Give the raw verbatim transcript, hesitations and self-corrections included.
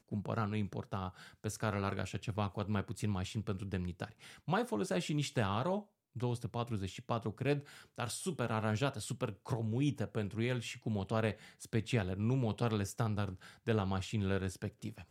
cumpăra, nu importa pe scară largă așa ceva, cu atât mai puțin mașini pentru demnitari. Mai folosea și niște Aro, două sute patruzeci și patru cred, dar super aranjate, super cromuite pentru el și cu motoare speciale, nu motoarele standard de la mașinile respective.